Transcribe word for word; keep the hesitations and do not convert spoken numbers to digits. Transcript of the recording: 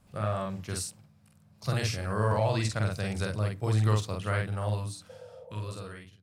um, just clinician or all these kind of things that like Boys and Girls Clubs, right, and all those all those other agencies.